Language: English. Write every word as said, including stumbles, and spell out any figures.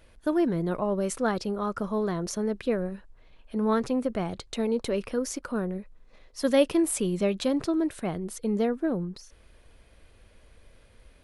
The women are always lighting alcohol lamps on the bureau and wanting the bed turned into a cozy corner so they can see their gentleman friends in their rooms.